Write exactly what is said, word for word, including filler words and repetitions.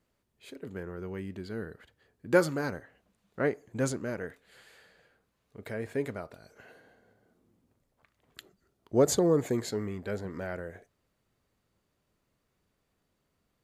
should have been or the way you deserved. It doesn't matter, right? It doesn't matter. Okay, think about that. What someone thinks of me doesn't matter